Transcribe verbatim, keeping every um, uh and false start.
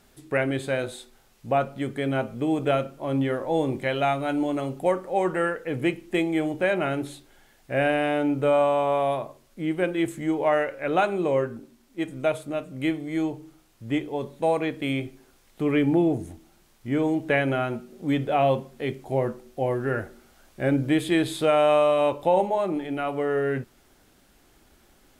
premises, but you cannot do that on your own. Kailangan mo ng court order evicting yung tenants, and uh, even if you are a landlord, it does not give you the authority to remove yung tenant without a court order. And this is uh, common in our